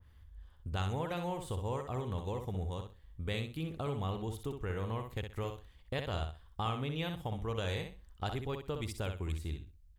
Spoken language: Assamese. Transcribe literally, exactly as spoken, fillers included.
ডাঙৰ ডাঙৰ চহৰ আৰু নগৰসমূহত বেংকিং আৰু মালবস্তু প্ৰেৰণৰ ক্ষেত্ৰত এটা আৰ্মেনিয়ান সম্প্ৰদায়ে আধিপত্য বিস্তাৰ কৰিছিল।